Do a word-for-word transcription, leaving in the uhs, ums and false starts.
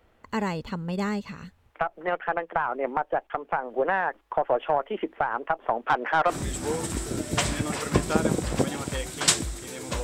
อะไรทำไม่ได้คะครับแนวทางดังกล่าวเนี่ยมาจากคำสั่งหัวหน้าคสชที่สิบสามทับสองพันห้าร้อย